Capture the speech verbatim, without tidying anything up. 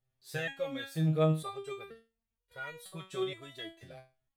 ସେ ଏକ machine gun ସହଯୋଗରେ ଫ୍ରାନ୍ସକୁ ଚୋରି ହୋଇ ଯାଇଥିଲା।